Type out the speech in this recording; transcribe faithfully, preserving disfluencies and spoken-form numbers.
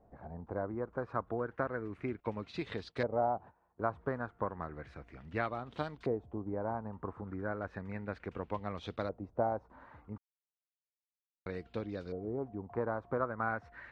Dejar entreabierta esa puerta a reducir, como exige Esquerra, las penas por malversación. Ya avanzan que estudiarán en profundidad las enmiendas que propongan los separatistas. Trayectoria de Oriol Junqueras, pero además